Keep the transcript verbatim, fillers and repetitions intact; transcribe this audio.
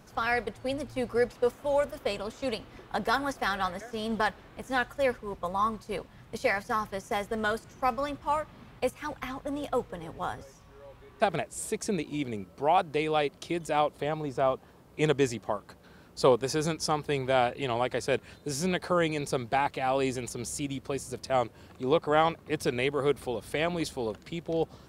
fired between the two groups before the fatal shooting. A gun was found on the scene, but it's not clear who it belonged to. The sheriff's office says the most troubling part is how out in the open it was. It happened at six in the evening, broad daylight, kids out, families out, in a busy park. So this isn't something that, you know, like I said, this isn't occurring in some back alleys and some seedy places of town. You look around, it's a neighborhood full of families, full of people,